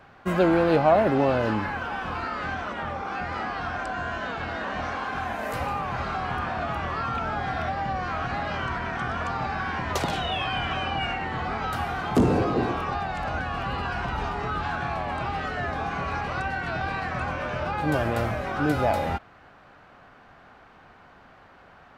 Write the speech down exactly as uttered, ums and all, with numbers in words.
This is a really hard one. Come on, man. Move that way.